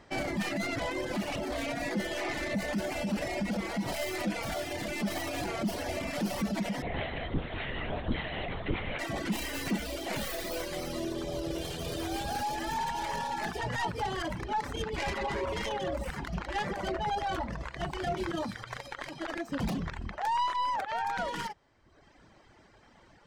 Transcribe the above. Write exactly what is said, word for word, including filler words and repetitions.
Gracias, Laurino. Hasta la próxima.